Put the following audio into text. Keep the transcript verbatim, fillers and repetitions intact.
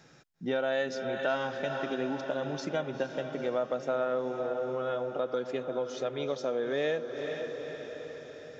Y ahora es mitad gente que le gusta la música, mitad gente que va a pasar un, un rato de fiesta con sus amigos, a beber.